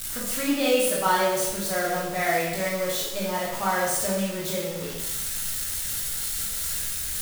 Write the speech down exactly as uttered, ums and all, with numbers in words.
For three days the body was preserved unburied, during which it had acquired a stony rigidity.